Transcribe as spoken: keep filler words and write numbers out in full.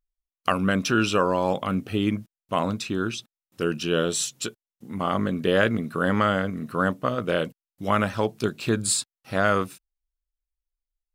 Our mentors are all unpaid volunteers. They're just mom and dad and grandma and grandpa that want to help their kids have